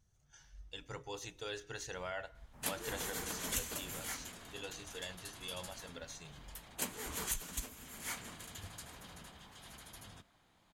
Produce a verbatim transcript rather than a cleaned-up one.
El propósito es preservar muestras representativas de los diferentes biomas en Brasil.